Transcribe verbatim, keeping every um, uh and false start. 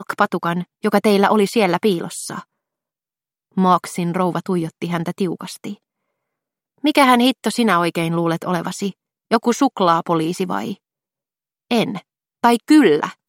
patukan, joka teillä oli siellä piilossa. Marksin rouva tuijotti häntä tiukasti. Mikähän hitto sinä oikein luulet olevasi? Joku suklaapoliisi vai? En. Tai kyllä,